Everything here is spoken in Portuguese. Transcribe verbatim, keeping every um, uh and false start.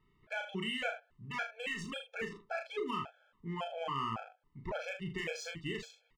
categoria da mesma empresa. Está aqui uma, uma, uma, um projeto interessante esse,